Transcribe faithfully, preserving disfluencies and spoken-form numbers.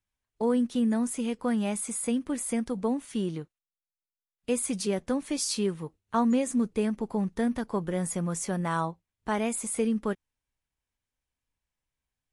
ou em quem não se reconhece cem por cento bom filho. Esse dia tão festivo, ao mesmo tempo com tanta cobrança emocional, parece ser importante.